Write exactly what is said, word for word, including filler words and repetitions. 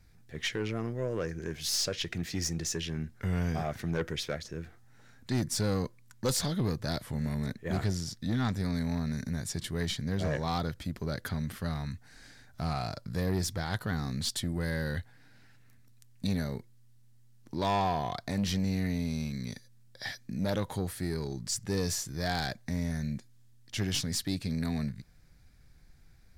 pictures around the world. Like, there's such a confusing decision right. uh, from their perspective. Dude, so let's talk about that for a moment, yeah. because you're not the only one in that situation. There's right. a lot of people that come from uh, various backgrounds to where, you know, law, engineering, medical fields, this, that, and traditionally speaking, no one